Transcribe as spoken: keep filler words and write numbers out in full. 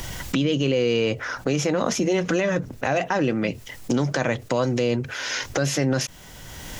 pide que le... o dice, no, si tienen problemas, a ver, háblenme. Nunca responden. Entonces, no sé.